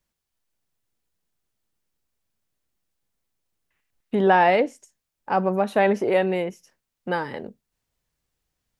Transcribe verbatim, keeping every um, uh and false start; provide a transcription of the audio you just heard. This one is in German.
Vielleicht, aber wahrscheinlich eher nicht. Nein.